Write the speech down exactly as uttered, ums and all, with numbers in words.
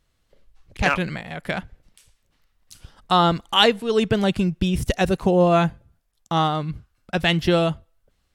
Captain yeah. America. Um, I've really been liking Beast as a core um, Avenger.